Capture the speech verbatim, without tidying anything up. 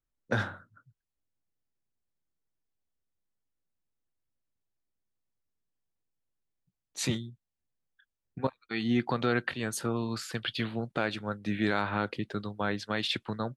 Sim. Mano, e quando eu era criança eu sempre tive vontade, mano, de virar hacker e tudo mais, mas, tipo, não